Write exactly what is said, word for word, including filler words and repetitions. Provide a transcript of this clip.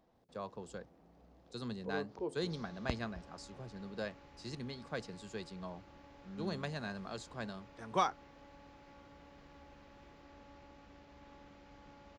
就要扣税，就这么简单。所以你买的麦香奶茶十块钱，对不对？其实里面一块钱是税金哦。如果你麦香奶茶买二十块呢？两块。